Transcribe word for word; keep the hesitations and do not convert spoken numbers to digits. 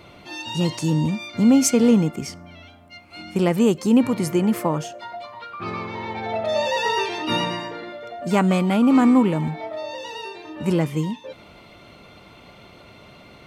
Για εκείνη είμαι η σελήνη της, δηλαδή εκείνη που της δίνει φως. Για μένα είναι η μανούλα μου, δηλαδή